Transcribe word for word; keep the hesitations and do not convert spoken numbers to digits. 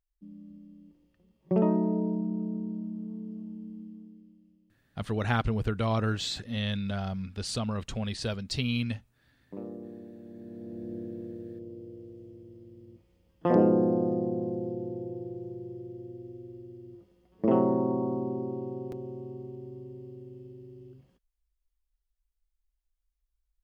After what happened with her daughters in um, the summer of twenty seventeen.